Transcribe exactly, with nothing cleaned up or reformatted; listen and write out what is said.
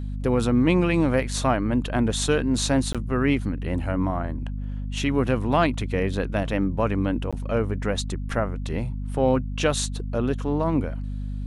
There was a mingling of excitement and a certain sense of bereavement in her mind. She would have liked to gaze at that embodiment of overdressed depravity for just a little longer.